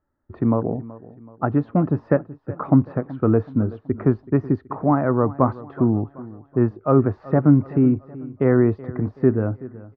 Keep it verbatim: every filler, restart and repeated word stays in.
model. I just want to set the context for listeners because this is quite a robust tool. There's over seventy areas to consider